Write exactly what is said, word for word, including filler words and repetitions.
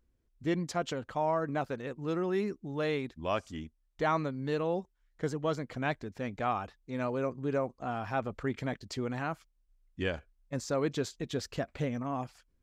Didn't touch a car, nothing. It literally laid lucky down the middle because it wasn't connected. Thank God. You know, we don't we don't uh, have a pre-connected two and a half. Yeah. And so it just it just kept paying off.